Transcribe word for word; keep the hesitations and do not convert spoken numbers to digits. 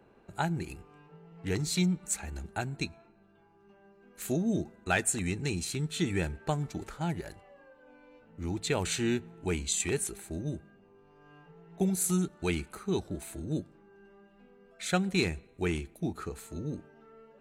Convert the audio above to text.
安宁，人心才能安定。服务来自于内心志愿帮助他人，如教师为学子服务，公司为客户服务，商店为顾客服务，